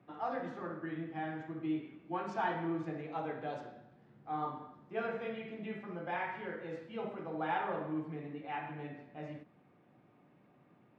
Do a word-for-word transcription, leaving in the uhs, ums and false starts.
Other disordered breathing patterns would be one side moves and the other doesn't. Um, the other thing you can do from the back here is feel for the lateral movement in the abdomen as you